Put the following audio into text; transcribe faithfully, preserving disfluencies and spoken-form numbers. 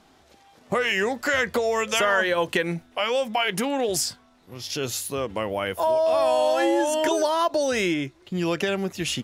Hey, you can't go in there. Sorry, Oaken. I love my doodles. It's just uh, my wife. Oh, oh, he's globbly. Can you look at him with your sheet?